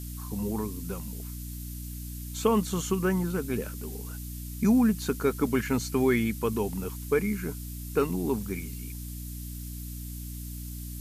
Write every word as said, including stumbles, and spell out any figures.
хмурых домов. Солнце сюда не заглядывало, и улица, как и большинство ей подобных в Париже, тонула в грязи.